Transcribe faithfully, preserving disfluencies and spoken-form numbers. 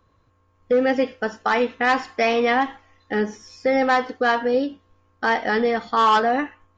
The music was by Max Steiner and cinematography by Ernie Haller.